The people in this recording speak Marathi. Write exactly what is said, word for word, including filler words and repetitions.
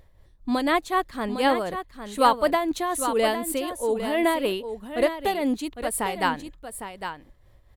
मनाच्या खांद्यावर श्वापदांच्या सुळ्यांचे ओघळणारे रक्तरंजित पसायदान